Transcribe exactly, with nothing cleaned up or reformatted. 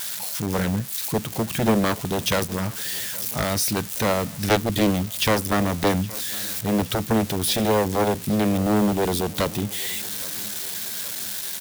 време, което колкото и да е малко, да е час-два, а след а, две години, час-два на ден, натрупаните усилия водят неминуемо до резултати.